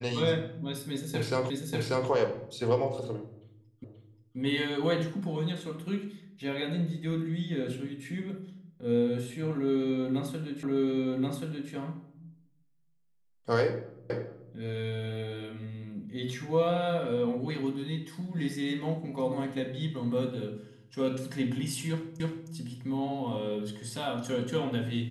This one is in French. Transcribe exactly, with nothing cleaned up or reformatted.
Ouais, ouais, c'est- mais ça, Donc c'est c'est inc- donc c'est incroyable. C'est vraiment très très bien. Mais euh, ouais, du coup, pour revenir sur le truc, j'ai regardé une vidéo de lui euh, sur YouTube euh, sur le linceul de, Tu- le linceul de Turin. Ouais. Euh, et tu vois, euh, en gros, il redonnait tous les éléments concordants avec la Bible en mode, euh, tu vois, toutes les blessures, typiquement, euh, parce que ça, tu vois, tu vois, on avait